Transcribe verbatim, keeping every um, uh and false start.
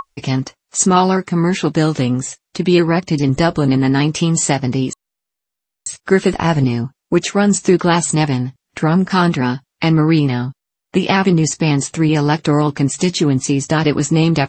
significant, smaller commercial buildings, to be erected in Dublin in the nineteen seventies. Griffith Avenue, which runs through Glasnevin, Drumcondra, and Marino. The avenue spans three electoral constituencies. It was named after